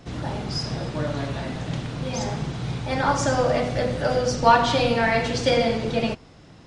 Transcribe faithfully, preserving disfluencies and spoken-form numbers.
Borderline diabetic. Yeah. And also, if, if those watching are interested in getting